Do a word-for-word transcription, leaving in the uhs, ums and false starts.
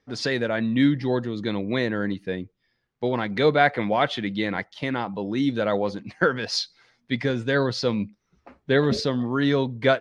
to say that I knew Georgia was going to win or anything. But when I go back and watch it again, I cannot believe that I wasn't nervous because there was some, there was some real gut